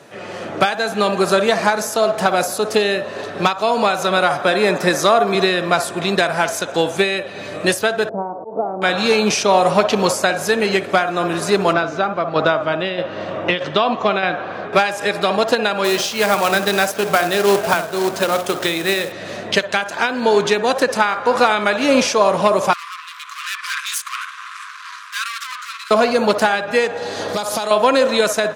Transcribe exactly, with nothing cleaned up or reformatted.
بعد از نامگذاری هر سال توسط مقام معظم رهبری انتظار میره مسئولین در هر سه قوه نسبت به تحقق عملی این شعارها که مستلزم یک برنامه‌ریزی منظم و مدونه اقدام کنند و از اقدامات نمایشی همانند نصب بنر و پرده و تراکت و غیره که قطعاً موجبات تحقق عملی این شعارها رو فراهم می‌کنه پرهیز کنند. در های متعدد و فراوان ریاست